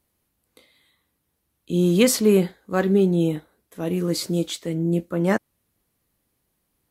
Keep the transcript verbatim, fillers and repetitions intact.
И если в Армении творилось нечто непонятное,